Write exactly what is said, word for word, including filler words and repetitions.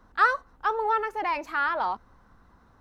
เอ้าเอามึงว่านักแสดงช้าเหรอ